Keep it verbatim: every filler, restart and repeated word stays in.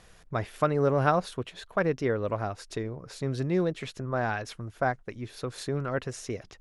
My funny little house, which is quite a dear little house too, assumes a new interest in my eyes from the fact that you so soon are to see it.